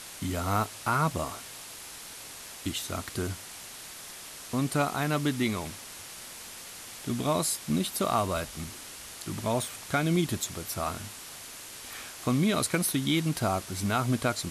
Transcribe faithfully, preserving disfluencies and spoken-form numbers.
Ja, aber, ich sagte, unter einer Bedingung. Du brauchst nicht zu arbeiten. Du brauchst keine Miete zu bezahlen. Von mir aus kannst du jeden Tag bis nachmittags um